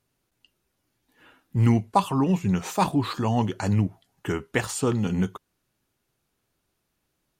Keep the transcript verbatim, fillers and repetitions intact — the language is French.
Nous parlons une farouche langue à nous, que personne ne connaît.